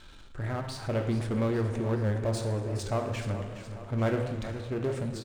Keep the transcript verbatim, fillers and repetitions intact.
Perhaps, had I been familiar with the ordinary bustle of the establishment, I might have detected a difference.